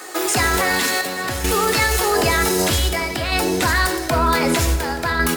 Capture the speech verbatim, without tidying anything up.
小姑娘姑娘，你的脸庞我要怎么放？